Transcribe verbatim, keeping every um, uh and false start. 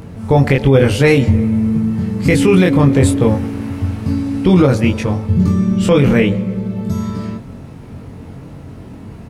con que tú eres rey. Jesús le contestó: tú lo has dicho, soy rey.